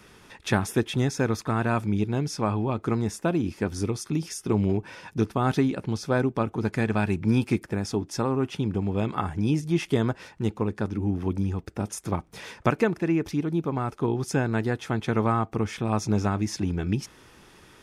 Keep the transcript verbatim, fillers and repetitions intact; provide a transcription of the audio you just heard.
Částečně se rozkládá v mírném svahu a kromě starých vzrostlých stromů dotvářejí atmosféru parku také dva rybníky, které jsou celoročním domovem a hnízdištěm několika druhů vodního ptactva. Parkem, který je přírodní památkou, se Naďa Čvančarová prošla s nezávislým místem.